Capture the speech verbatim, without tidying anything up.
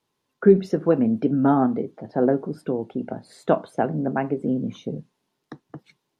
Groups of women demanded that a local storekeeper stop selling the magazine issue.